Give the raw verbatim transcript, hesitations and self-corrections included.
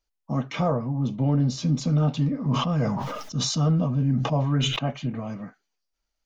Arcaro was born in Cincinnati, Ohio, the son of an impoverished taxi driver.